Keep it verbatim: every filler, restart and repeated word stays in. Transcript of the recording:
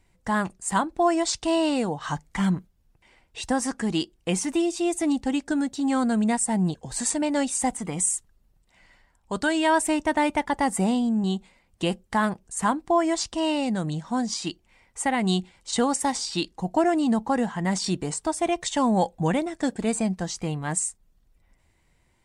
刊三方よし経営を発刊。人づくり エスディージーズ に取り組む企業の皆さんにおすすめの一冊です。お問い合わせいただいた方全員に月刊三方よし経営の見本誌、さらに小冊子心に残る話ベストセレクションを漏れなくプレゼントしています。